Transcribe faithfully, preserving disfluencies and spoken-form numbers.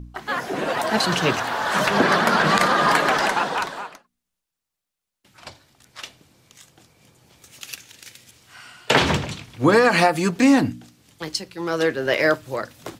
Have some cake. Where have you been? I took your mother to the airport.